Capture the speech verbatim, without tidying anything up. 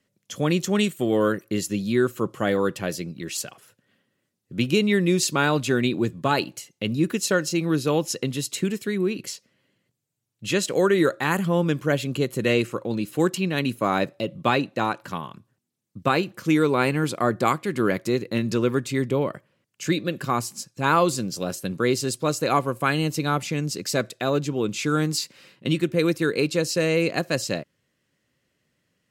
twenty twenty-four is the year for prioritizing yourself. Begin your new smile journey with Byte, and you could start seeing results in just two to three weeks. Just order your at-home impression kit today for only fourteen ninety-five at byte dot com. Byte clear aligners are doctor-directed and delivered to your door. Treatment costs thousands less than braces, plus they offer financing options, accept eligible insurance, and you could pay with your H S A, F S A.